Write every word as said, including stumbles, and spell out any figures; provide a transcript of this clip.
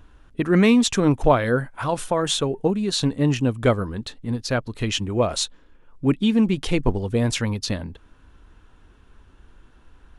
It remains to inquire how far so odious an engine of government, in its application to us, would even be capable of answering its end.